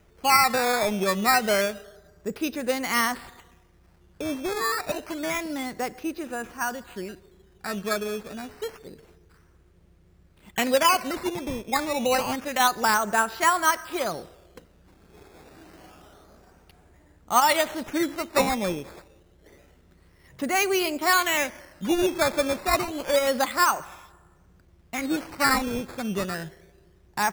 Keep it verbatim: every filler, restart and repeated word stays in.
father and your mother, the teacher then asked, is there a commandment that teaches us how to treat our brothers and our sisters? And without missing a beat, one little boy answered out loud, thou shalt not kill. Ah, yes, the truth of families. Today we encounter Jesus, and the setting is a house, and he's trying to eat some dinner